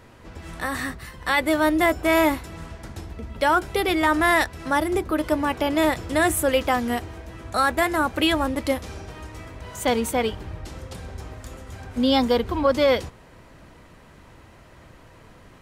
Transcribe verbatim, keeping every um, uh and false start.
அது வந்து அத்தை, டாக்டர் இல்லாம மருந்து கொடுக்க மாட்டேன்னு நர்ஸ் சொல்லிட்டாங்க. அதான் நான் அப்படியே வந்துட்டேன். சரி சரி, நீ அங்க இருக்கும்போது